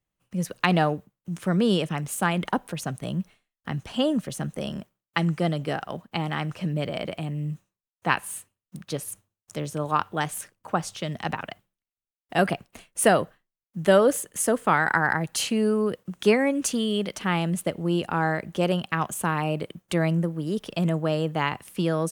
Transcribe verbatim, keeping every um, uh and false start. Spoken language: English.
Because I know for me, if I'm signed up for something, I'm paying for something, I'm going to go and I'm committed. And that's just, there's a lot less question about it. Okay, so those so far are our two guaranteed times that we are getting outside during the week in a way that feels